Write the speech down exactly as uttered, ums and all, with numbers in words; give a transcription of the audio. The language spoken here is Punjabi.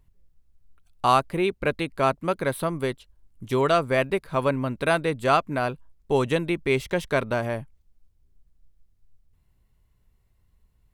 ਆਖਰੀ ਪ੍ਰਤੀਕਾਤਮਕ ਰਸਮ ਵਿੱਚ, ਜੋੜਾ ਵੈਦਿਕ ਹਵਨ ਮੰਤਰਾਂ ਦੇ ਜਾਪ ਨਾਲ ਭੋਜਨ ਦੀ ਪੇਸ਼ਕਸ਼ ਕਰਦਾ ਹੈ।